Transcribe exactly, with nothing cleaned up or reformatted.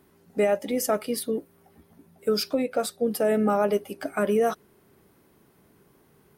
Beatriz Akizu Eusko Ikaskuntzaren magaletik ari da jaiotzen.